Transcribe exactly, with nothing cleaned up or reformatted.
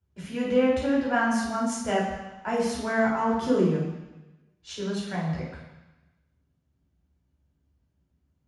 If you dare to advance one step, I swear I'll kill you. She was frantic.